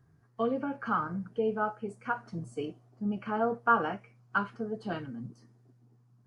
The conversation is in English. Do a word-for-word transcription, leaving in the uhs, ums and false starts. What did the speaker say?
Oliver Kahn gave up his captaincy to Mikhail Ballack after the tournament.